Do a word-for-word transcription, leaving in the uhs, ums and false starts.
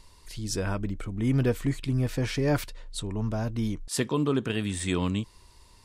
Diese habe die Probleme der Flüchtlinge verschärft, so Lombardi. Secondo le previsioni